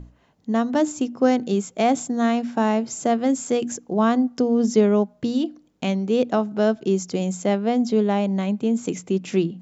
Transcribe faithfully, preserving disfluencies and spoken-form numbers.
Number sequence is S nine five seven six one two zero P and date of birth is twenty seven July nineteen sixty three.